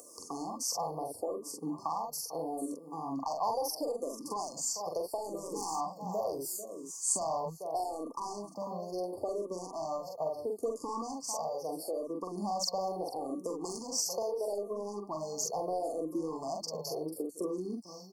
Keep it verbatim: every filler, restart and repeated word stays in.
plants on my porch in pots, and um, I almost killed them twice, but they're fine right now. Nice. So um, I've been reading quite a bit of, of Hickman comics, as I'm sure everybody has been. Um, the latest thing that I read was Emma and Violette, which came for three.